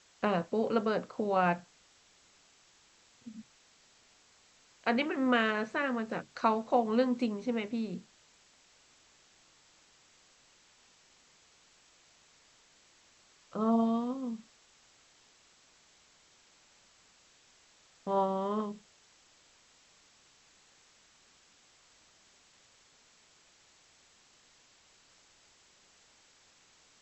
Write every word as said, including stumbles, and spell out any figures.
เออปุ๊ระเบิดขวดอันนี้มันมาสร้างมาจากเขาโครงเรื่องจริงใช่ไหมพี่อ๋ออ๋อ